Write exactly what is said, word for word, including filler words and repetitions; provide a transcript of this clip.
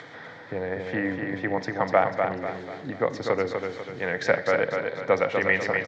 you know, if you if you want to come back, you've got to sort of, you know, accept that it does actually mean something.